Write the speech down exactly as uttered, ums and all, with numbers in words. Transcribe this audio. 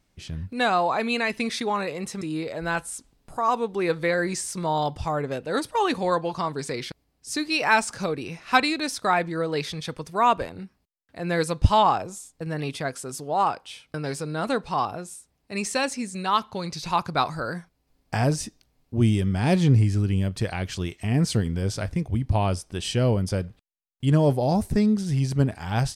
No, I mean, I think she wanted intimacy, and that's probably a very small part of it. There was probably horrible conversation. Sookie asks Cody, how do you describe your relationship with Robin? And there's a pause, and then he checks his watch. And there's another pause, and he says he's not going to talk about her. As we imagine he's leading up to actually answering this, I think we paused the show and said, you know, of all things he's been asked